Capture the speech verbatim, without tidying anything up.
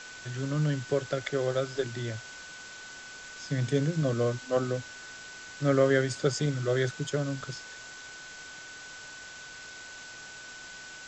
Ayuno no importa qué horas del día. ¿Sí me entiendes? No lo, no lo, no lo había visto así, no lo había escuchado nunca.